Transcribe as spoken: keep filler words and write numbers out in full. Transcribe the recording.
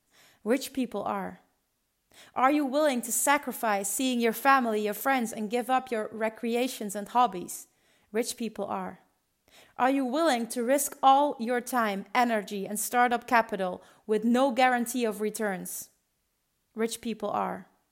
Rich people are. Are you willing to sacrifice seeing your family, your friends, and give up your recreations and hobbies? Rich people are. Are you willing to risk all your time, energy, and startup capital with no guarantee of returns? Rich people are.